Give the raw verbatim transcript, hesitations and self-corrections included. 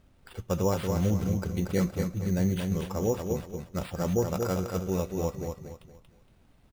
под вашим мудрым, компетентным и динамичным руководством наша работа окажется плодотворной.